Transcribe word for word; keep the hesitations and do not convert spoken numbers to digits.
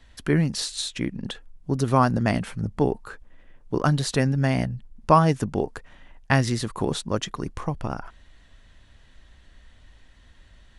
experienced student will divine the man from the book, will understand the man by the book, as is, of course, logically proper.